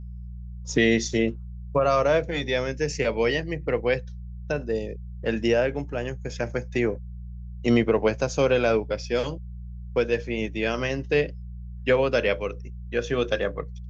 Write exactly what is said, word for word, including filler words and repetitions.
Sí, sí. Por ahora definitivamente si apoyas mis propuestas de el día de cumpleaños que sea festivo y mi propuesta sobre la educación, pues definitivamente yo votaría por ti. Yo sí votaría por ti.